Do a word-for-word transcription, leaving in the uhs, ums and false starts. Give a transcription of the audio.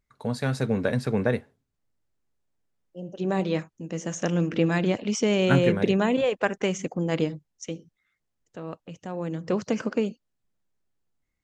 ¿Cómo se llama secundaria? En secundaria. En primaria, empecé a hacerlo en primaria. Lo Ah, en hice primaria. primaria y parte de secundaria, sí. Está, está bueno. ¿Te gusta el hockey?